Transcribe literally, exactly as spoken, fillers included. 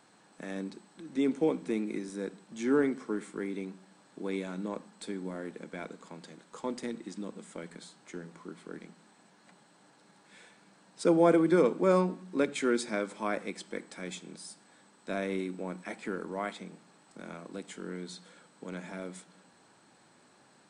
And the important thing is that during proofreading, we are not too worried about the content. Content is not the focus during proofreading. So why do we do it? Well, lecturers have high expectations. They want accurate writing. Uh, lecturers want to have